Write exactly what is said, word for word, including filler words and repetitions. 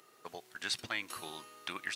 Or just plain cool, do it yourself.